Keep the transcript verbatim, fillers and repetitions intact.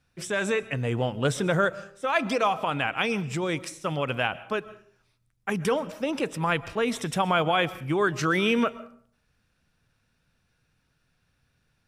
says it and they won't listen to her. So I get off on that. I enjoy somewhat of that. But I don't think it's my place to tell my wife, your dream